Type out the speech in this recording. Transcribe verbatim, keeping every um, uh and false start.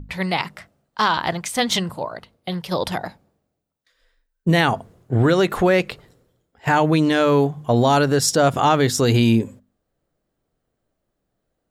her neck, uh, an extension cord, and killed her. Now, really quick, how we know a lot of this stuff, obviously he